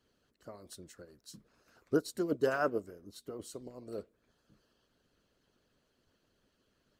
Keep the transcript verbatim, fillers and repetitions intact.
concentrates. Let's do a dab of it. Let's throw some on the